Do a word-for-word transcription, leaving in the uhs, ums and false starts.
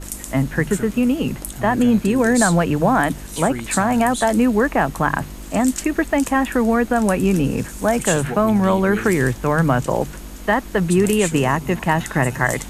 and purchases you need. That means you earn on what you want, like trying out that new workout class, and two percent cash rewards on what you need, like a foam roller for your sore muscles. That's the beauty of the Active Cash credit card.